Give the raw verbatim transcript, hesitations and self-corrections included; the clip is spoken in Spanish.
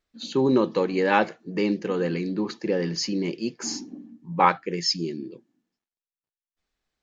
Su notoriedad dentro de la industria del cine X va creciendo.